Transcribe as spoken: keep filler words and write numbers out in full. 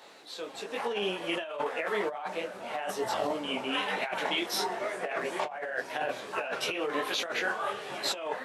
So typically, you know, every rocket has its own unique attributes that require kind of uh, tailored infrastructure. So